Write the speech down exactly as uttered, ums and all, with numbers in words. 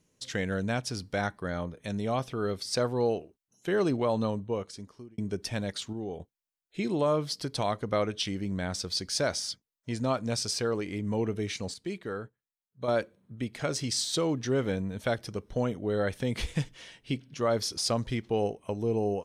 trainer, and that's his background, and the author of several fairly well-known books, including The ten X Rule. He loves to talk about achieving massive success. He's not necessarily a motivational speaker, but because he's so driven, in fact, to the point where I think he drives some people a little